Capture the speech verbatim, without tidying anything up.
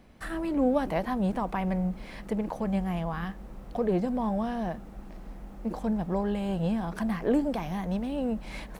ถ้าไม่รู้อะแต่ถ้าทำอย่างนี้ต่อไปมันจะเป็นคนยังไงวะคนอื่นจะมองว่าเป็นคนแบบโลเลอย่างนี้เหรอขนาดเรื่องใหญ่ขนาดนี้ไม่